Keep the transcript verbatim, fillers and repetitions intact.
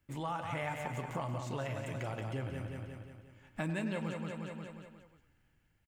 Lot half of the promised land that God had given him. And then there was